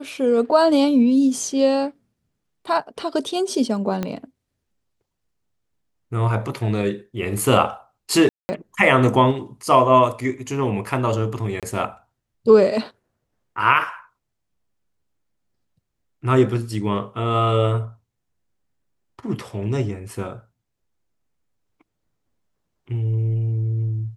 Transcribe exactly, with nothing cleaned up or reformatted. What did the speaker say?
是关联于一些，它它和天气相关联。然后还不同的颜色啊，太阳的光照到给，就是我们看到的时候不同颜色啊，对，啊然后也不是极光，呃，不同的颜色，嗯。